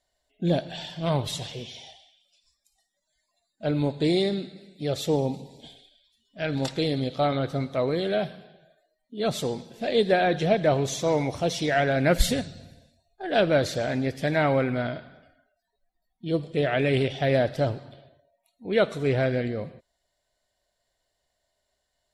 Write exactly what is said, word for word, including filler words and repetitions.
لا، ما هو صحيح. المقيم يصوم، المقيم إقامة طويلة يصوم، فإذا أجهده الصوم خشي على نفسه فلا بأس أن يتناول ما يبقي عليه حياته ويقضي هذا اليوم.